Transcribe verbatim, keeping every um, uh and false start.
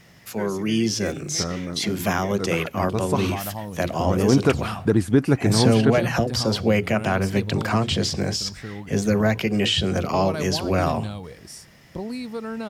for reasons to validate our belief that all is well. And so what helps us wake up out of victim consciousness is the recognition that all is well. Believe it or not.